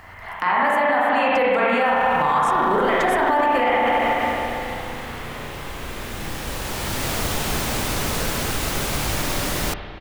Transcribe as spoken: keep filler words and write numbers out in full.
Amazon affiliated வழியா மாசம் ஒரு லட்சம் சம்பாதிக்கிறேன்.